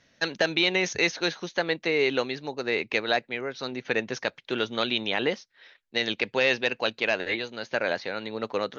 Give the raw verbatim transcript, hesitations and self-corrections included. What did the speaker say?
Tam- También es, es, es justamente lo mismo de que Black Mirror, son diferentes capítulos no lineales en el que puedes ver cualquiera de ellos, no está relacionado ninguno con otro.